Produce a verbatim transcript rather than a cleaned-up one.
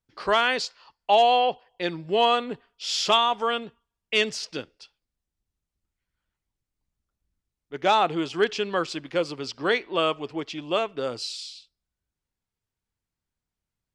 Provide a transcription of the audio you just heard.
Christ all in one sovereign instant. But God, who is rich in mercy because of His great love with which He loved us,